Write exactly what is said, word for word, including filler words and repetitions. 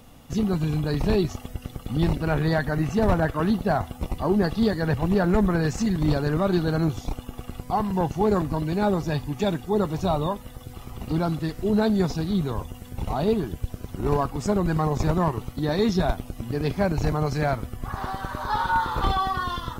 ciento sesenta y seis, mientras le acariciaba la colita a una Kia que respondía al nombre de Silvia, del barrio de Lanús. Ambos fueron condenados a escuchar Cuero Pesado durante un año seguido. A él lo acusaron de manoseador y a ella de dejarse manosear.